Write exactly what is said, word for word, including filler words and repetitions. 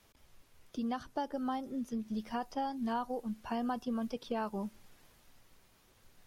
Die Nachbargemeinden sind Licata, Naro und Palma di Montechiaro.